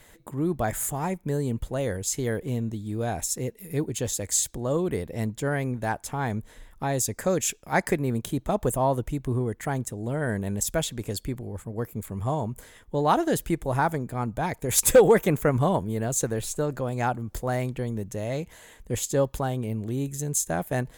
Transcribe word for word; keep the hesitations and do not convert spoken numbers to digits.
grew by five million players here in the U S. It it just exploded. And during that time, I, as a coach, I couldn't even keep up with all the people who were trying to learn, and especially because people were working from home. Well, a lot of those people haven't gone back. They're still working from home, you know, so they're still going out and playing during the day. They're still playing in leagues and stuff. And